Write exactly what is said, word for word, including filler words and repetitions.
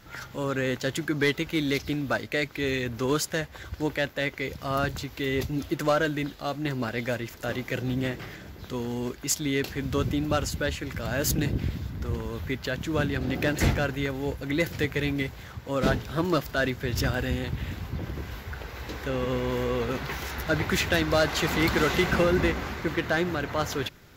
और चाचू के बेटे की, लेकिन भाई का एक दोस्त है वो कहता है कि आज के इतवार वाले दिन आपने हमारे घर इफ्तारी करनी है, तो इसलिए फिर दो तीन बार स्पेशल कहा है उसने, तो फिर चाचू वाली हमने कैंसिल कर दिया, वो अगले हफ्ते करेंगे और आज हम इफ्तारी पे जा रहे हैं। तो अभी कुछ टाइम बाद शफीक रोटी खोल दे क्योंकि टाइम हमारे पास हो